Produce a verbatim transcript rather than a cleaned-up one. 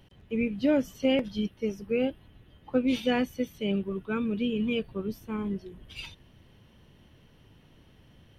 Ibi byose byitezwe ko bizasesengurwa muri iyi nteko rusange.